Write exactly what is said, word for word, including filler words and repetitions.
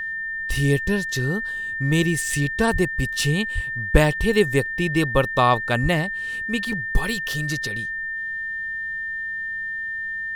Theatre च मेरी सीटा दे पिच्छें बैठे दे व्यक्ति दे बर्ताव कन्नै मिगी बड़ी खिंझ चढ़ी।